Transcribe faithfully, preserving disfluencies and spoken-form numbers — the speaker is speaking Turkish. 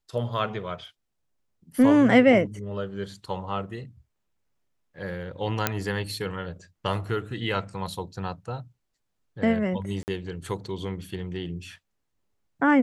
Tom Hardy var. Hmm, Favori evet. oyuncum olabilir Tom Hardy. Ee, ondan izlemek istiyorum, evet. Dunkirk'ü iyi aklıma soktun hatta. Ee, onu Evet. izleyebilirim. Çok da uzun bir film değilmiş.